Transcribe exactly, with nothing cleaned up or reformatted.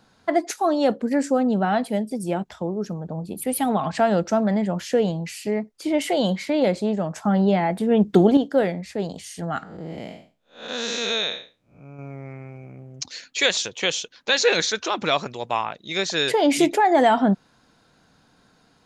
他的创业不是说你完完全全自己要投入什么东西，就像网上有专门那种摄影师，其实摄影师也是一种创业啊，就是你独立个人摄影师嘛。嗯，确实确实，但摄影师赚不了很多吧？一个是摄影师赚得了很